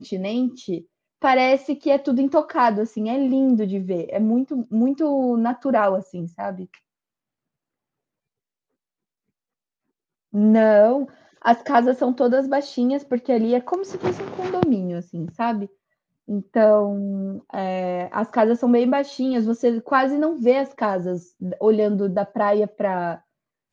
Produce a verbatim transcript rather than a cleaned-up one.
continente, parece que é tudo intocado, assim, é lindo de ver, é muito, muito natural, assim, sabe? Não, as casas são todas baixinhas, porque ali é como se fosse um condomínio, assim, sabe? Então, é, as casas são bem baixinhas, você quase não vê as casas olhando da praia para